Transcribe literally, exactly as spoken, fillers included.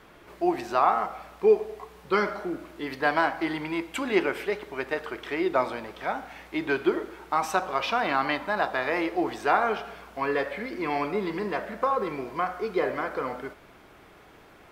au viseur pour, d'un coup, évidemment, éliminer tous les reflets qui pourraient être créés dans un écran, et de deux, en s'approchant et en maintenant l'appareil au visage, on l'appuie et on élimine la plupart des mouvements également que l'on peut